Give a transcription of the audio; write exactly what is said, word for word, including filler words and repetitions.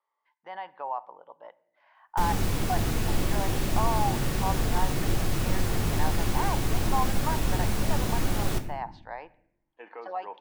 Then I'd go up a little bit. Uh, but you're like, oh, all the time, and I was like, ah, I saved all this money, but I did have the money really fast, right? It goes so real I